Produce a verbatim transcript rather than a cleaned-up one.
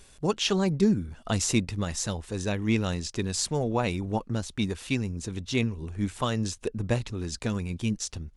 What shall I do? I said to myself as I realized in a small way what must be the feelings of a general who finds that the battle is going against him.